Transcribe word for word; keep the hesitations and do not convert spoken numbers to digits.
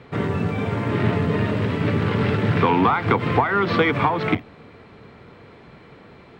The lack of fire-safe housekeeping.